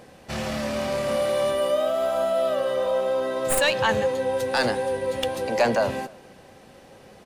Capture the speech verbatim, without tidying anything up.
Soy Ana. Ana, encantado.